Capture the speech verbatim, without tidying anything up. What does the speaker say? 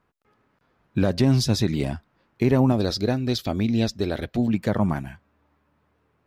La "gens Caecilia" era una de las grandes familias de la República romana.